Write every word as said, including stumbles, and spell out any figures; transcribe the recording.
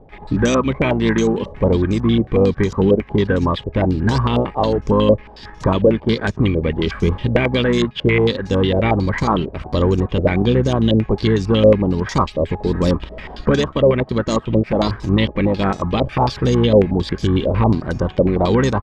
د مشال ریډیو خبرونه دي په پیښور کې د ماسپښین نه او په کابل کې اته نیمه بجې شوې. دا غړي چې د یاران مشال خبرونه ته ځانګړې ده. نن پکې زه منور شاه تاسو کور وایم. په دې خبرونه کې به تاسو موږ سره نیک په نیغه برخه اخلئ او موسیقي هم درته موږ راوړې ده.